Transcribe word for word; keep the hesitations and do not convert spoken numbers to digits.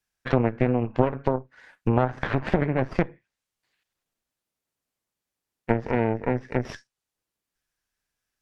Esto metiendo un puerto, más contaminación. Es, es, es, es